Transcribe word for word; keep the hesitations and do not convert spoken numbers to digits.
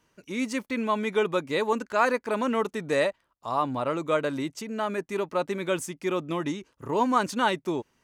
Egyptian ಮಮ್ಮಿಗಳ್ ಬಗ್ಗೆ ಒಂದ್ ಕಾರ್ಯಕ್ರಮ ನೋಡ್ತಿದ್ದೆ, ಆ ಮರಳುಗಾಡಲ್ಲಿ ಚಿನ್ನ ಮೆತ್ತಿರೋ ಪ್ರತಿಮೆಗಳ್ ಸಿಕ್ಕಿರೋದ್ ನೋಡಿ ರೋಮಾಂಚ್ನ ಆಯ್ತು.